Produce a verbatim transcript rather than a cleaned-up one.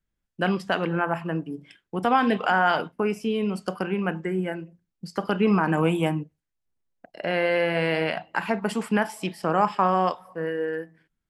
ده المستقبل اللي انا بحلم بيه. وطبعا نبقى كويسين، مستقرين ماديا، مستقرين معنويا. آه، احب اشوف نفسي بصراحة في